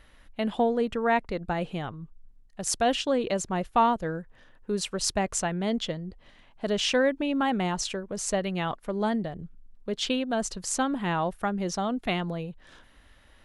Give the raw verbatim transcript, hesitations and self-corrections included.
and wholly directed by him, especially as my father, whose respects I mentioned, had assured me my master was setting out for London, which he must have somehow from his own family